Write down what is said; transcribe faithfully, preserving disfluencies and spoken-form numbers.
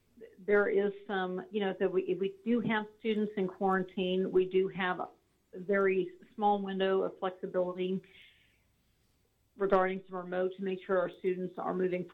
there is some, you know, that we, if we do have students in quarantine, we do have a very small window of flexibility regarding some remote to make sure our students are moving